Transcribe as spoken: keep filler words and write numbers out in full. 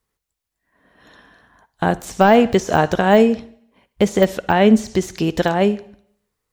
A zwei bis A drei, S F eins bis G drei,